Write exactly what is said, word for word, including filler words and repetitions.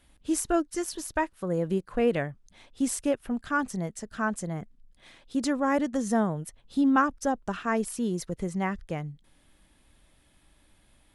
He spoke disrespectfully of the equator. He skipped from continent to continent. He derided the zones. He mopped up the high seas with his napkin.